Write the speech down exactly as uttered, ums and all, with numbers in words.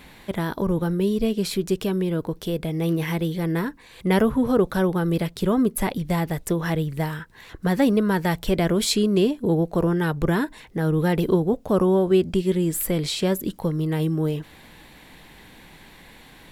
ũrũgamĩire gĩcunjĩ kĩa mĩrongo kenda na inya harĩ igana na rũhuho rũkarũgamĩra kilomita ithathatũ harĩ ithaa. Mathaa-inĩ ma thaa kenda rũcinĩ gũgũkorwo na mbura na ũrugarĩ ũgũkorwo wĩ degrees Celsius ikũmi na ĩmwe.